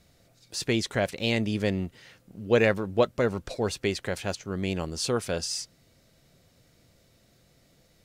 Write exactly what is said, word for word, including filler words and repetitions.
spacecraft and even whatever whatever poor spacecraft has to remain on the surface.